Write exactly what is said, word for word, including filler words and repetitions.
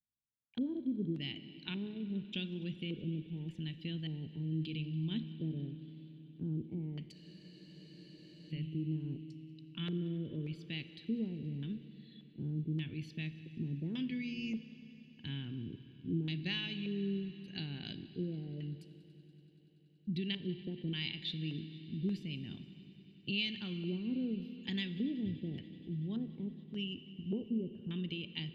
A lot of people do that. I have struggled with it in the past, and I feel that I'm getting much better um, at that do not honor or respect who I am, uh, do not respect my boundaries, um, my values, uh, and do not respect when I actually do say no. And a lot of, and I realized that what actually, what we accommodate as